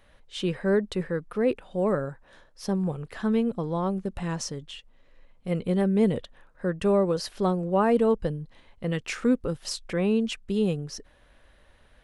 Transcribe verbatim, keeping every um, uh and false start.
she heard to her great horror someone coming along the passage, and in a minute her door was flung wide open, and a troop of strange beings